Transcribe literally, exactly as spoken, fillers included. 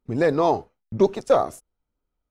ìpínlẹ̀ náà. Dókítà